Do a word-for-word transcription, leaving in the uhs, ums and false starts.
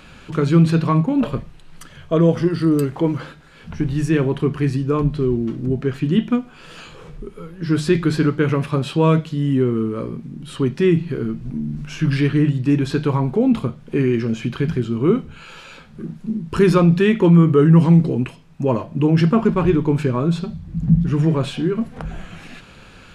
À l'occasion de cette rencontre, alors je, je, comme je disais à votre présidente ou, ou au Père Philippe, je sais que c'est le Père Jean-François qui euh, souhaitait euh, suggérer l'idée de cette rencontre, et j'en suis très très heureux, présentée comme ben, une rencontre. Voilà, donc je n'ai pas préparé de conférence, je vous rassure.